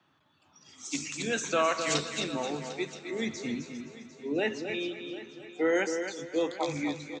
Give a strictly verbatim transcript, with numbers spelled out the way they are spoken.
If you start your email with greeting, let me first welcome you to